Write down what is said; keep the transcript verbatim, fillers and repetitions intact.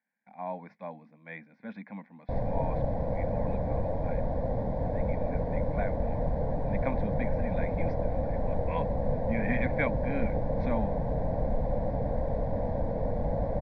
I always thought was amazing, especially coming from a small school. You know, like thinking this big platform. When it comes to a big city like Houston, like, oh, you know, it, it felt good. So